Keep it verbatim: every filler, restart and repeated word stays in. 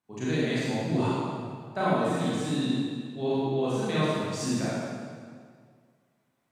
我觉得也没什么不好。但我自己是，我我是没有什么仪式感的。